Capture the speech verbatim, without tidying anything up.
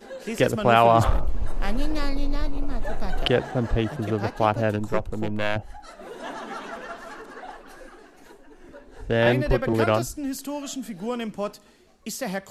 Get the flour. Get some pieces of the flathead and drop them in there. Then put the lid on.